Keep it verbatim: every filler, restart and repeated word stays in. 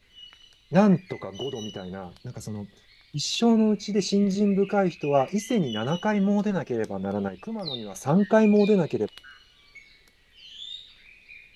なんとかごどみたいな、なんかその、一生のうちで信心深い人は、伊勢にななかい詣でなければならない、熊野にはさんかい詣でなければ